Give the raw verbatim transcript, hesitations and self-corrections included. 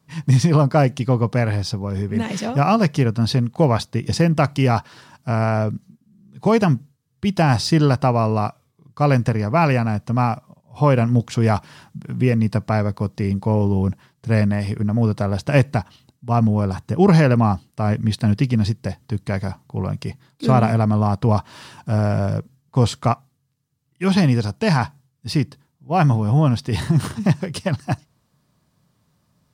niin silloin kaikki koko perheessä voi hyvin. Ja allekirjoitan sen kovasti ja sen takia ää, koitan pitää sillä tavalla kalenteria väljänä, että mä hoidan muksuja, vien niitä päiväkotiin, kouluun, treeneihin ynnä muuta tällaista, että vaimo voi lähteä urheilemaan tai mistä nyt ikinä sitten tykkääkö kulloinkin saada mm. elämänlaatua, öö, koska jos ei niitä saa tehdä, niin sitten vaimo voi huonosti.